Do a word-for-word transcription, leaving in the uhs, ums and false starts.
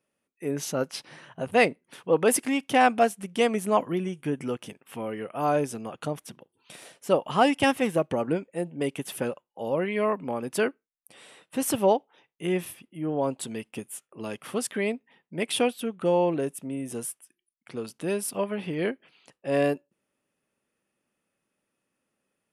is such a thing? Well, basically you can, but the game is not really good looking for your eyes and not comfortable. So, how you can fix that problem and make it fit over your monitor? First of all, if you want to make it like full screen, make sure to go, let me just close this over here, and